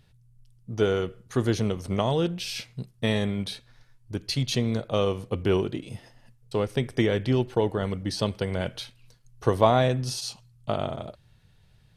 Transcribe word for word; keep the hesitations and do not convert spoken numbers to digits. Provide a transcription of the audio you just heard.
the provision of knowledge and the teaching of ability. So I think the ideal program would be something that provides uh,